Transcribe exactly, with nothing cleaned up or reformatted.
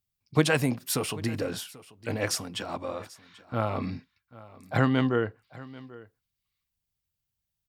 which I think Social which D does Social an D excellent job of. Excellent job. Um, um, I remember, I remember